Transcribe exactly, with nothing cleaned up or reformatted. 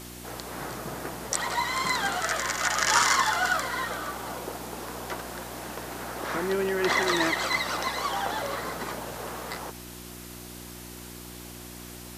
Tell me when you're ready for the next.